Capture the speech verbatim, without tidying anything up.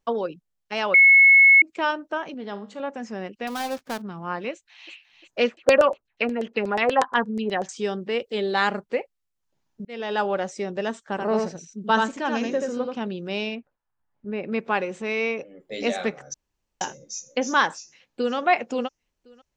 voy, allá voy. Me encanta y me llama mucho la atención el tema de los carnavales, es pero en el tema de la admiración del arte, de la elaboración de las carrozas. Básicamente eso es lo que a mí me, me, me parece Mm, Te espectacular. llama, sí, sí, Es sí, más, sí. tú no me, tú no